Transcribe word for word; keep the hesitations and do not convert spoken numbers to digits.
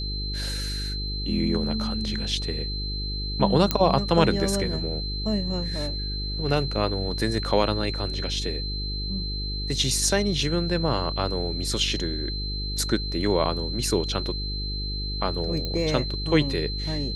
いうような感じがして、まあお腹は温まるんですけれども、はいはいはい。でもなんかあの全然変わらない感じがして、で実際に自分でまああの味噌汁作って、要はあの味噌をちゃんとあのちゃんと溶いて